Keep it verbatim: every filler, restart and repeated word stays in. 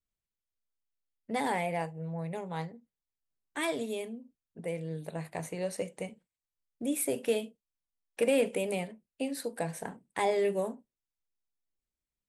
Nada, era muy normal. Alguien del rascacielos este dice que cree tener en su casa algo